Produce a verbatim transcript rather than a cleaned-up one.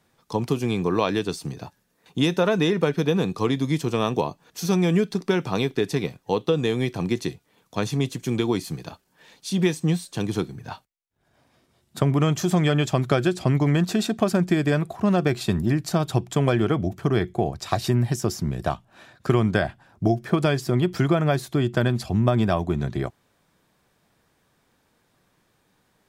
검토 중인 걸로 알려졌습니다. 이에 따라 내일 발표되는 거리두기 조정안과 추석 연휴 특별 방역 대책에 어떤 내용이 담길지 관심이 집중되고 있습니다. 씨비에스 뉴스 장규석입니다. 정부는 추석 연휴 전까지 전 국민 칠십 퍼센트에 대한 코로나 백신 일 차 접종 완료를 목표로 했고 자신했었습니다. 그런데 목표 달성이 불가능할 수도 있다는 전망이 나오고 있는데요.